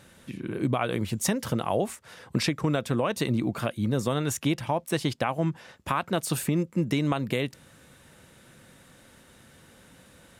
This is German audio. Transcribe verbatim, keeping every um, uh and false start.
überall irgendwelche Zentren auf und schickt hunderte Leute in die Ukraine, sondern es geht hauptsächlich darum, Partner zu finden, denen man Geld